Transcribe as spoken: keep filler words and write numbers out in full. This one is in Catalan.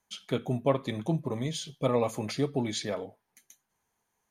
que comportin compromís per a la funció policial.